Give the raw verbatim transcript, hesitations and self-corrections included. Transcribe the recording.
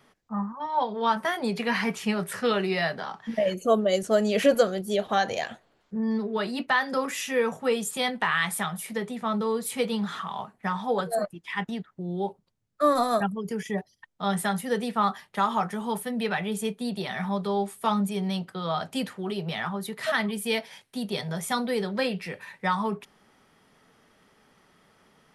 哦，哇，那你这个还挺有策略的。没错，没错，你是怎么计划的呀？嗯，我一般都是会先把想去的地方都确定好，然后我自己查地图，嗯然嗯后就是呃想去的地方找好之后，分别把这些地点，然后都放进那个地图里面，然后去看这些地点的相对的位置，然后